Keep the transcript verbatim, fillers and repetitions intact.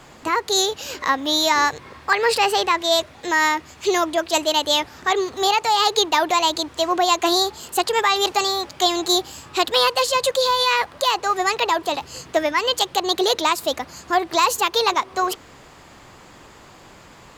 था कि अभी ऑलमोस्ट ऐसा ही था कि नोक जोक चलते रहते हैं। और मेरा तो यह है कि डाउट वाला है कि देवू भैया कहीं सच में बालवीर तो नहीं, कहीं उनकी हट में याददाश्त जा चुकी है या क्या। तो विमान का डाउट चल रहा है, तो विमान ने चेक करने के लिए ग्लास फेंका और ग्लास जाके लगा तो